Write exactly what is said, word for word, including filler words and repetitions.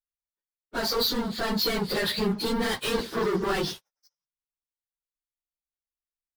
Pasó su infancia entre Argentina e Uruguay.